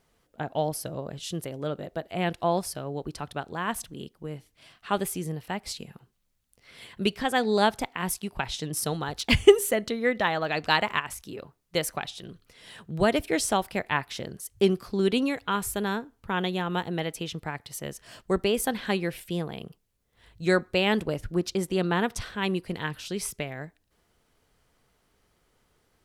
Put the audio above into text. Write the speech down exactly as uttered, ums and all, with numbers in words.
uh, also, I shouldn't say a little bit, but and also what we talked about last week with how the season affects you. And because I love to ask you questions so much and center your dialogue, I've got to ask you this question. What if your self-care actions, including your asana, pranayama, and meditation practices, were based on how you're feeling? Your bandwidth, which is the amount of time you can actually spare,